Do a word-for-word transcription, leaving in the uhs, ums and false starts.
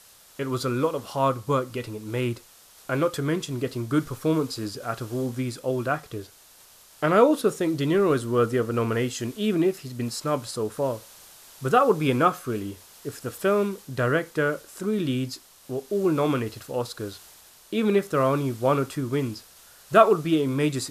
It was a lot of hard work getting it made, and not to mention getting good performances out of all these old actors. And I also think De Niro is worthy of a nomination even if he's been snubbed so far. But that would be enough really, if the film, director, three leads were all nominated for Oscars, even if there are only one or two wins. That would be a major